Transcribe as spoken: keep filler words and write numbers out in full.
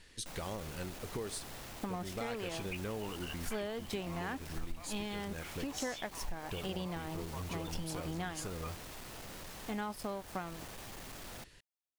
just gone. And of course, from Australia, back, I should have known it would be Fleur J. Mac and Future Expat eighty-nine, nineteen eighty-nine. And also from